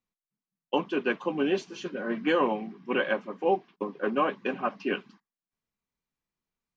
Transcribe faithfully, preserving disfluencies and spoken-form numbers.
Unter der kommunistischen Regierung wurde er verfolgt und erneut inhaftiert.